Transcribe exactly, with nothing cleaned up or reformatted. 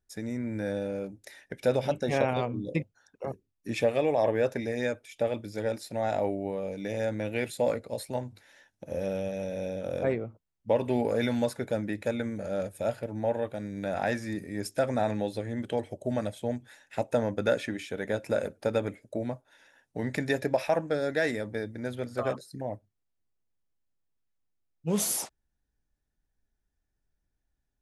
سنين آه، ابتدوا حتى انت يشغلوا مسكت يشغلوا العربيات اللي هي بتشتغل بالذكاء الاصطناعي او اللي هي من غير سائق اصلا. آه، ايوه. برضو ايلون ماسك كان بيتكلم آه، في اخر مرة كان عايز ي- يستغنى عن الموظفين بتوع الحكومة نفسهم، حتى ما بدأش بالشركات، لا ابتدى بالحكومة. ويمكن دي هتبقى حرب جاية ب- بالنسبة للذكاء اه الاصطناعي. بص